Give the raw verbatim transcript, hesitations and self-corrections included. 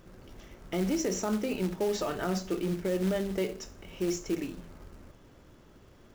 And this is something imposed on us to implement it hastily.